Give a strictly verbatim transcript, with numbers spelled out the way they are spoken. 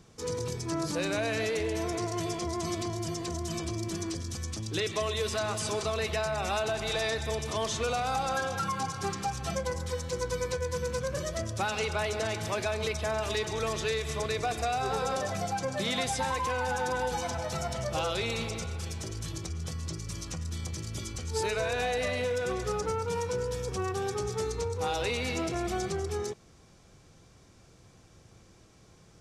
s'éveille. Les banlieusards sont dans les gares, à la Villette on tranche le lard. Paris by night regagne l'écart, les boulangers font des bâtards. Il est cinq heures, Paris s'éveille. Paris